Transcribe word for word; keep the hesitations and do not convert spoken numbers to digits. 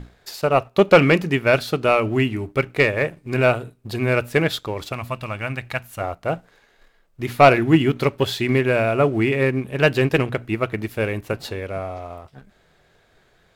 sarà totalmente diverso da Wii U, perché nella generazione scorsa hanno fatto la grande cazzata di fare il Wii U troppo simile alla Wii e, e la gente non capiva che differenza c'era.